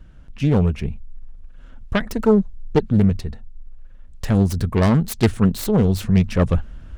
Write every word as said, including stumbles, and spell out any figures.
Geology. Practical but limited. Tells at a glance different soils from each other.